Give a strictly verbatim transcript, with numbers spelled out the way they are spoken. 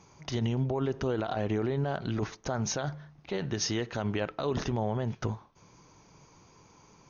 Tiene un boleto de la aerolínea Lufthansa que decide cambiar a último momento.